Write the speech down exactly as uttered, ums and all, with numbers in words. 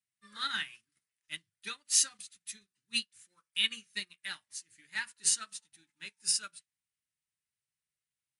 mind and don't substitute wheat for anything else. If you have to substitute, make the substitute.